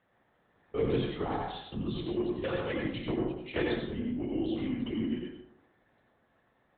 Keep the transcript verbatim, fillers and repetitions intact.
Bonus tracks and the stores that I made sure to chase me will also include